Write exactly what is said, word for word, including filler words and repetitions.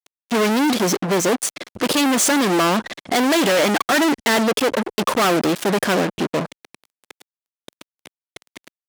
He renewed his visits, became a son-in-law, and later an ardent advocate of equality for the colored people.